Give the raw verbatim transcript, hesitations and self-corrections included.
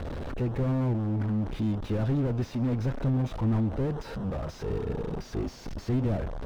quelqu'un qui, qui arrive à dessiner exactement ce qu'on a en tête, bah c'est idéal.